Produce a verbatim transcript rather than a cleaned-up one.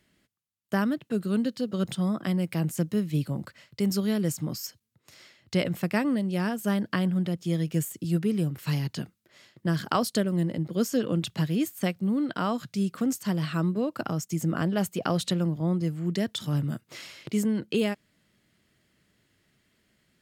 Damit begründete Breton eine ganze Bewegung, den Surrealismus, der im vergangenen Jahr sein hundertjähriges Jubiläum feierte. Nach Ausstellungen in Brüssel und Paris zeigt nun auch die Kunsthalle Hamburg aus diesem Anlass die Ausstellung Rendezvous der Träume. Diesen eher